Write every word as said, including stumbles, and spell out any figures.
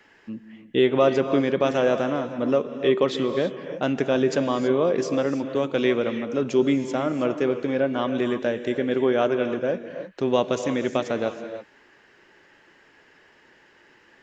एक बार जब कोई मेरे पास आ जाता है ना, मतलब एक और श्लोक है, अंतकाले च मामेव स्मरण मुक्त्वा कलेवरम, मतलब जो भी इंसान मरते वक्त मेरा नाम ले लेता है, ठीक है, मेरे को याद कर लेता है, तो वापस से मेरे पास आ जाता है।